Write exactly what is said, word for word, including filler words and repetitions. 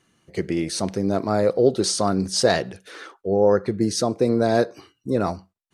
It could be something that my oldest son said, or it could be something that, you know,